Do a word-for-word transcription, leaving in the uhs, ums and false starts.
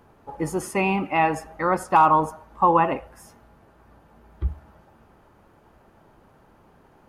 is the same as Aristotle's Poetics.